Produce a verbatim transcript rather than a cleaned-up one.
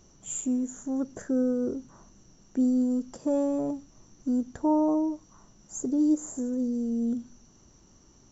许福特、比凯、伊托、斯里斯伊